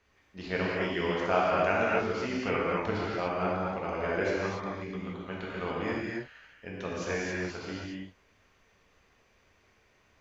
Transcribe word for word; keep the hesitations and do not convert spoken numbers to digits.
Dijeron que yo estaba faltando, eso sí, pero no, pues estaba hablando por la variable, eso no tengo ningún documento que lo valide. Entonces, pues así,